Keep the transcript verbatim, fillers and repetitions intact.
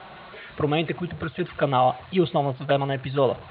промените, които предстоят в канала и основната тема на епизода.